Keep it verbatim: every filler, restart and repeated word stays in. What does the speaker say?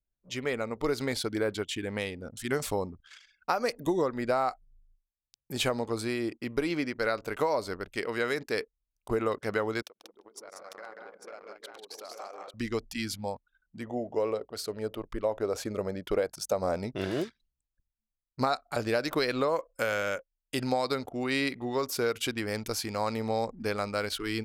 Gmail hanno pure smesso di leggerci le mail fino in fondo. A me Google mi dà, diciamo così, i brividi per altre cose, perché ovviamente quello che abbiamo detto, appunto, questa era una grande risposta al sbigottismo di Google, questo mio turpiloquio da sindrome di Tourette stamani. Mm-hmm. Ma al di là di quello, eh, il modo in cui Google Search diventa sinonimo dell'andare su internet,